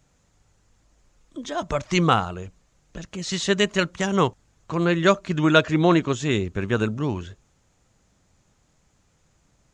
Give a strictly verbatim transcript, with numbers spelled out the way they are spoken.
Già partì male, perché si sedette al piano con negli occhi due lacrimoni così, per via del blues.